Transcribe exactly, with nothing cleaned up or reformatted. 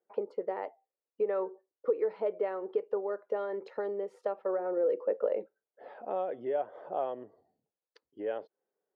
into that, you know, put your head down, get the work done, turn this stuff around really quickly? Uh, yeah. Um, yeah.